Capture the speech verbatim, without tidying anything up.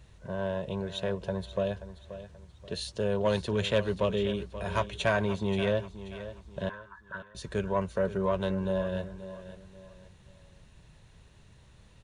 uh, English table tennis player. Just uh, wanting to wish everybody a happy Chinese New Year. Uh, it's a good one for everyone, and uh,